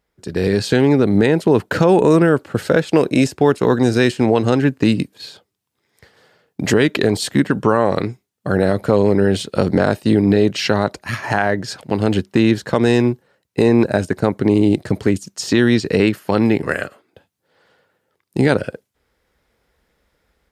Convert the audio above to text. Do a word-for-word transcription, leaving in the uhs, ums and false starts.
Today, assuming the mantle of co-owner of professional esports organization one hundred Thieves. Drake and Scooter Braun are now co-owners of Matthew Nadeshot Hagg's one hundred Thieves, come in, in as the company completes its Series A funding round. You gotta,